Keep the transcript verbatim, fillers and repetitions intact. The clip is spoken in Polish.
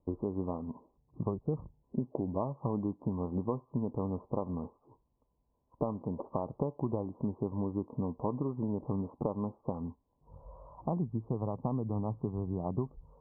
Witajcie z Wami Wojciech i Kuba w audycji Możliwości Niepełnosprawności. W tamten czwartek udaliśmy się w muzyczną podróż z niepełnosprawnościami, ale dzisiaj wracamy do naszych wywiadów